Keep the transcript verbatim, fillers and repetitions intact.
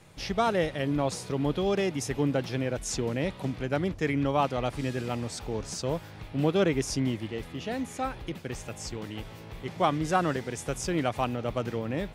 Il principale è il nostro motore di seconda generazione, completamente rinnovato alla fine dell'anno scorso, un motore che significa efficienza e prestazioni. E qua a Misano le prestazioni la fanno da padrone,